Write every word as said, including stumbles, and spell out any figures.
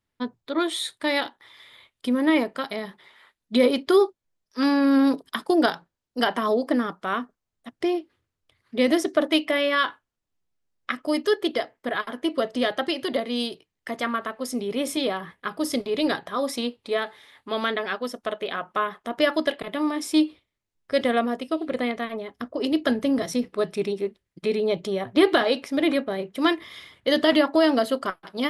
Nah, terus kayak gimana ya Kak ya? Dia itu mm, aku nggak nggak tahu kenapa, tapi dia itu seperti kayak aku itu tidak berarti buat dia, tapi itu dari kacamataku sendiri sih ya. Aku sendiri nggak tahu sih dia memandang aku seperti apa. Tapi aku terkadang masih ke dalam hatiku aku bertanya-tanya, aku ini penting nggak sih buat diri dirinya dia? Dia baik, sebenarnya dia baik. Cuman itu tadi aku yang nggak sukanya.